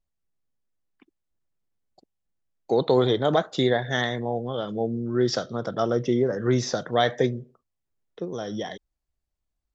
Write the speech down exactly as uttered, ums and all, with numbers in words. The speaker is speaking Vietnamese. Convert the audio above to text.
Của tôi thì nó bắt chia ra hai môn, đó là môn research methodology với lại research writing, tức là dạy